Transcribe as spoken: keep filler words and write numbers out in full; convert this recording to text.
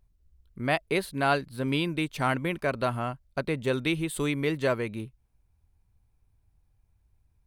ਮੈਂ ਇਸ ਨਾਲ ਜ਼ਮੀਨ ਦੀ ਛਾਣਬੀਣ ਕਰਦਾ ਹਾਂ ਅਤੇ ਜਲਦੀ ਹੀ ਸੂਈ ਮਿਲ ਜਾਵੇਗੀ।